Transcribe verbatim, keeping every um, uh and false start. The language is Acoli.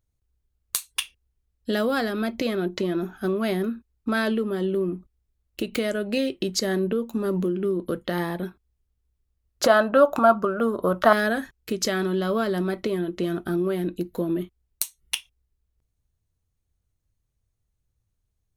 Lawala matino tino angwen ma alum alum kiketogi i canduk ma bulu otara. Canduk ma bulu otara kicano lawala matino tino angwen i kome.